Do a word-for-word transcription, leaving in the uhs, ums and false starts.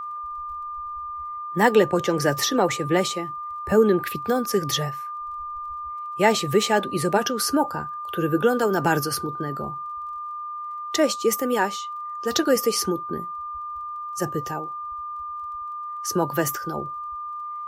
Nagle pociąg zatrzymał się w lesie, pełnym kwitnących drzew. Jaś wysiadł i zobaczył smoka, który wyglądał na bardzo smutnego. — Cześć, jestem Jaś. Dlaczego jesteś smutny? — zapytał. Smok westchnął.